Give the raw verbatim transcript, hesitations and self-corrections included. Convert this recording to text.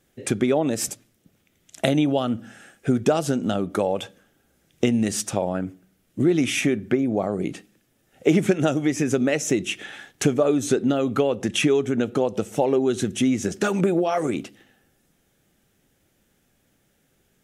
To be honest, anyone who doesn't know God in this time really should be worried. Even though this is a message to those that know God, the children of God, the followers of Jesus, don't be worried.